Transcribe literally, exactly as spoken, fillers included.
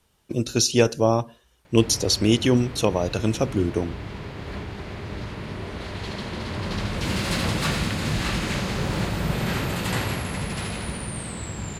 interessiert war, nutzt das Medium zur weiteren Verblödung.